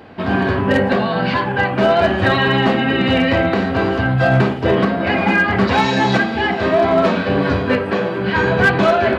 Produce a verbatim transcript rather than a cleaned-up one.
Let's all have a good time. Yeah, yeah, join us at the door. Let's all have a good